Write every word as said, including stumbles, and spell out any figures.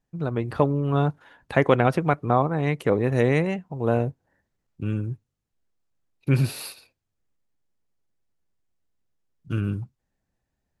là mình không ờ, thay quần áo trước mặt nó này, kiểu như thế, hoặc là ừ. Ừ.